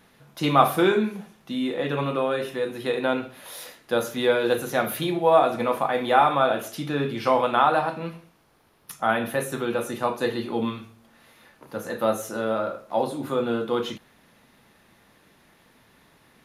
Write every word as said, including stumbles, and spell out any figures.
Thema Film. Die Älteren unter euch werden sich erinnern, dass wir letztes Jahr im Februar, also genau vor einem Jahr, mal als Titel die Genrenale hatten. Ein Festival, das sich hauptsächlich um das etwas äh, ausufernde deutsche